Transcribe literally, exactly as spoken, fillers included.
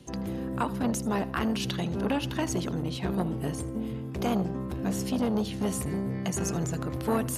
Auch wenn es mal anstrengend oder stressig um dich herum ist. Denn, was viele nicht wissen, es ist unser Geburtstag.